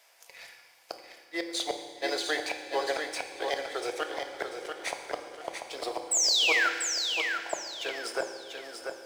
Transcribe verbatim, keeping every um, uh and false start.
Yes, in this free we're going to be for the three for the three functions of